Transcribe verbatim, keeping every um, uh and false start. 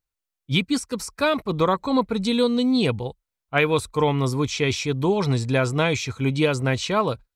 Епископ Скампо дураком определенно не был, а его скромно звучащая должность для знающих людей означала,